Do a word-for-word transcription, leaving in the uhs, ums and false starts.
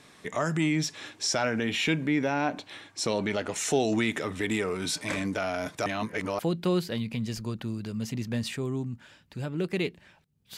Arby's. Saturday should be that, so it'll be like a full week of videos and uh, photos, and you can just go to the Mercedes-Benz showroom to have a look at it.